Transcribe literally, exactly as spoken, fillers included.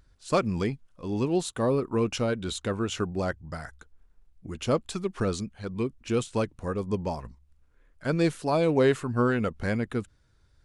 Suddenly, a little scarlet roachide discovers her black back, which up to the present had looked just like part of the bottom, and they fly away from her in a panic of